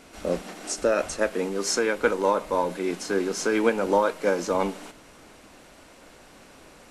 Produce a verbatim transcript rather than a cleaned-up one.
I'll start tapping. You'll see I've got a light bulb here too. You'll see when the light goes on,